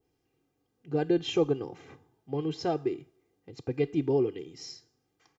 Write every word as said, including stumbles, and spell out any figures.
Garden Stroganoff Monsunabe and Spaghetti Bolognese